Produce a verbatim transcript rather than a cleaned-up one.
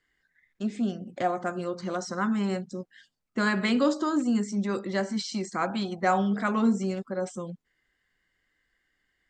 Enfim, ela tava em outro relacionamento. Então é bem gostosinho, assim, de, de assistir, sabe? E dá um calorzinho no coração.